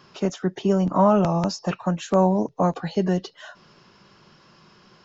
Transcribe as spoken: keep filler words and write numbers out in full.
advocates repealing all laws that control or prohibit